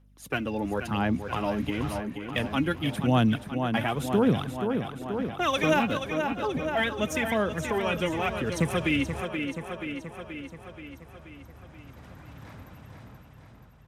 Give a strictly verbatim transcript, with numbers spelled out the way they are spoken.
spend a little more time on all the games, and under each one, I have a storyline. Storyline. Storyline. Oh, look at that! Look at that! Look at that! All right, let's see if our, our storylines overlap here. So for the, so for the, so for the, so for the, so for the, so for the.